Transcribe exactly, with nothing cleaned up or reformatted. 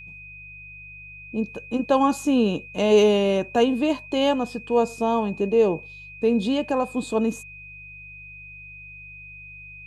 Ent- Então, assim, é, tá invertendo a situação, entendeu? Tem dia que ela funciona em